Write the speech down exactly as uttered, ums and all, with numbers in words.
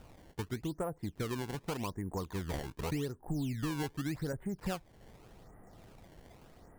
perché tutta la ciccia viene trasformata in qualcos'altro. Per cui dove finisce la ciccia?